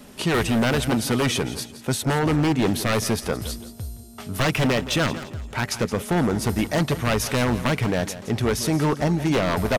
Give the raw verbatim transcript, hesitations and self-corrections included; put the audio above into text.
Security management solutions for small and medium-sized systems. VicaNet Jump packs the performance of the enterprise-scale VicaNet into a single N V R with